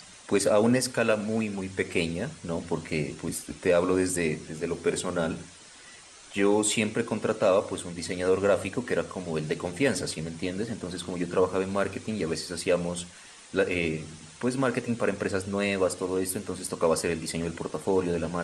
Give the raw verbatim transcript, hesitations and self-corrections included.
Pues a una escala muy, muy pequeña, ¿no? Porque pues te hablo desde, desde lo personal. Yo siempre contrataba pues un diseñador gráfico que era como el de confianza, ¿sí me entiendes? Entonces como yo trabajaba en marketing y a veces hacíamos la- eh, pues marketing para empresas nuevas, todo esto, entonces tocaba hacer el diseño del portafolio de la marca